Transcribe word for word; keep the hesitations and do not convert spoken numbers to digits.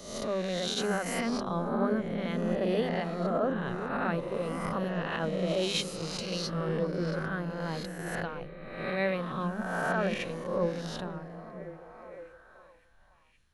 So you have sent on and the later I bring coming out the base on the blue highlight sky, wherein hung solitary golden star.